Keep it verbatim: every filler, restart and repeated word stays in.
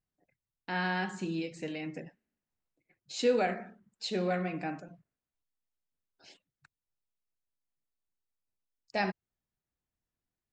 Ah, sí, excelente. Sugar, Sugar me encanta.